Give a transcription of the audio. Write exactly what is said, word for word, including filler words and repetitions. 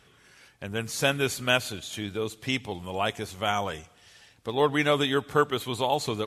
And then send this message to those people in the Lycus Valley. But Lord, we know that your purpose was also that